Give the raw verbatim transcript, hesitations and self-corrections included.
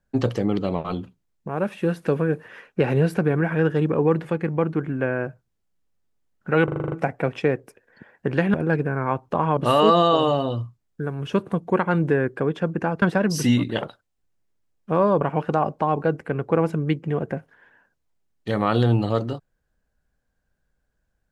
انت بتعمله ده يا معلم؟ ما اعرفش يا اسطى، فاكر يعني يا اسطى بيعملوا حاجات غريبه قوي برضه. فاكر برضه ال- الراجل بتاع الكاوتشات اللي احنا قال لك ده انا هقطعها بالصدفه اه. لما شطنا الكوره عند الكاوتشات بتاعته، مش عارف سي يعني. بالصدفه. اه راح واخدها قطعها بجد، كان الكوره مثلا ب مية جنيه وقتها. يا معلم النهارده